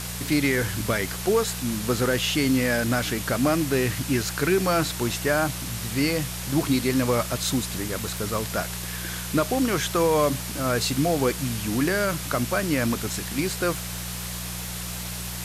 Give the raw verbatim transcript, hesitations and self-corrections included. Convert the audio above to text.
В эфире «Байкпост», возвращение нашей команды из Крыма спустя две, двухнедельного отсутствия, я бы сказал так. Напомню, что седьмого июля компания мотоциклистов